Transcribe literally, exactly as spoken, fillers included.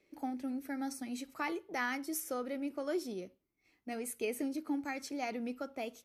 encontram informações de qualidade sobre a micologia. Não esqueçam de compartilhar o Micotech